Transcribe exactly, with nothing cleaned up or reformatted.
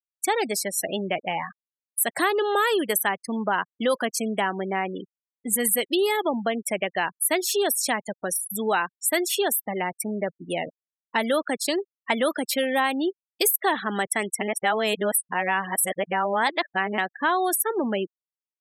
tara da casa'in da ɗaya. Tsakanin Mayu da Satumba lokacin damuna ne. Zazzaɓi ya bambanta daga Celsius sha takwas zuwa Celsius talatin da biyar. A lokacin, a lokacin rani, iskar hamatan tana dawaye da wasu hara hatsari dawa da kana kawo sama mai